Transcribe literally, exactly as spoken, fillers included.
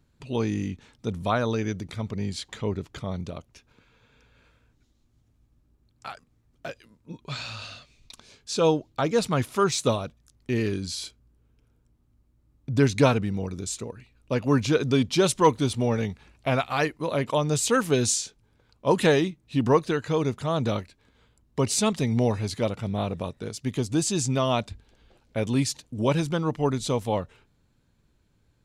employee that violated the company's code of conduct. I, I, so I guess my first thought is there's got to be more to this story. Like we're ju- they just broke this morning, and I like on the surface, okay, he broke their code of conduct, but something more has got to come out about this, because this is not, at least what has been reported so far,